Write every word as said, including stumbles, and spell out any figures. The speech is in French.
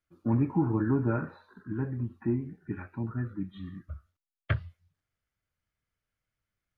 On découvre l'audace, l'habileté et la tendresse de Jill.